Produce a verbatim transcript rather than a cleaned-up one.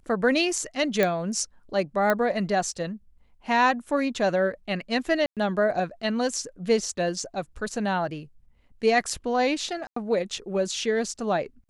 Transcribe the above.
For Bernice and Jones, like Barbara and Destin, had for each other an infinite number of endless vistas of personality, the exploration of which was sheerest delight.